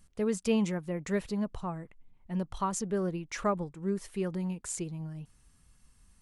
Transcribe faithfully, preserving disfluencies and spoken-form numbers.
There was danger of their drifting apart, and the possibility troubled Ruth Fielding exceedingly.